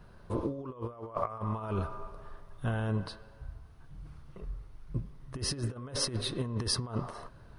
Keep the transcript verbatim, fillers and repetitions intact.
all of our amal. And this is the message in this month.